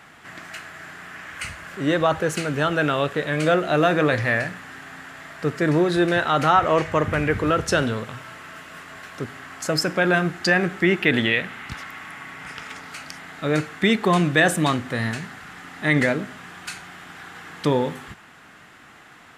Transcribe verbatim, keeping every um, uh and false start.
ये बात इसमें ध्यान देना होगा कि एंगल अलग अलग है तो त्रिभुज में आधार और परपेंडिकुलर चेंज होगा। तो सबसे पहले हम टेन पी के लिए अगर P को हम बेस मानते हैं एंगल, तो